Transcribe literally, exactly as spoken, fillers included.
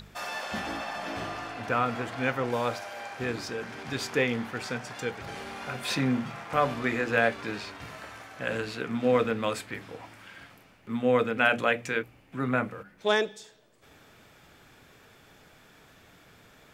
Don has never lost his uh, disdain for sensitivity. I've seen probably his act as, as more than most people, more than I'd like to remember. Clint.